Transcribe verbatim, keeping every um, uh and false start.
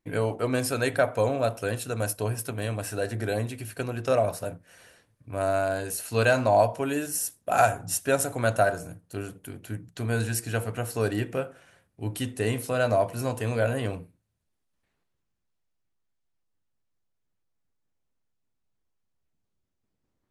Eu, eu mencionei Capão, Atlântida, mas Torres também é uma cidade grande que fica no litoral, sabe? Mas Florianópolis, ah, dispensa comentários, né? Tu, tu, tu, tu mesmo disse que já foi pra Floripa. O que tem em Florianópolis não tem em lugar nenhum.